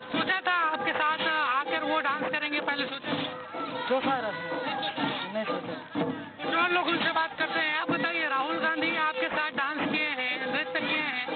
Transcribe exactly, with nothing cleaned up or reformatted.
सोचा था आपके साथ आकर वो डांस करेंगे, पहले सोचा? सोचा नहीं सोचा। जो लोग उनसे बात करते हैं, आप बताइए, राहुल गांधी आपके साथ डांस किए हैं, नृत्य किए हैं,